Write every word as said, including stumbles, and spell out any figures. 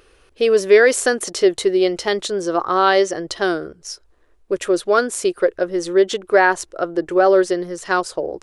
He was very sensitive to the intentions of eyes and tones, which was one secret of his rigid grasp of the dwellers in his household.